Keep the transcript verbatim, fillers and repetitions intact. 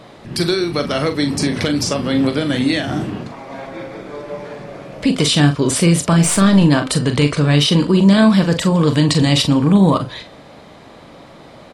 To do, but they're hoping to clinch something within a year. Peter Sharple says by signing up to the declaration, we now have a tool of international law